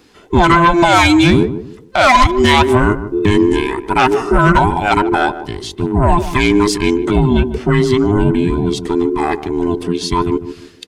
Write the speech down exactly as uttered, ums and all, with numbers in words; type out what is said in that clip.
Want to remind you, I've never been there, but I've heard a lot about this. The world famous Angola prison rodeo is coming back in one oh three point seven.